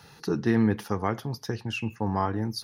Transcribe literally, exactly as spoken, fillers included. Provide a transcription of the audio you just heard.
dem mit verwaltungstechnischen Formalien